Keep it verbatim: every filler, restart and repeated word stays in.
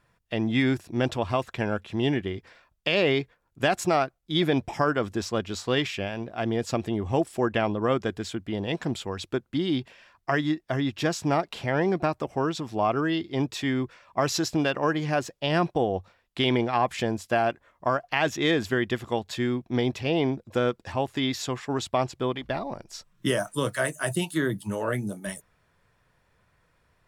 and youth mental health care in our community. A, that's not even part of this legislation. I mean, it's something you hope for down the road that this would be an income source. But B, are you are you just not caring about the horrors of lottery into our system that already has ample gaming options that are, as is, very difficult to maintain the healthy social responsibility balance? Yeah, look, I, I think you're ignoring the main.